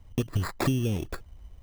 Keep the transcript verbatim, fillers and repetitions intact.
It was too late.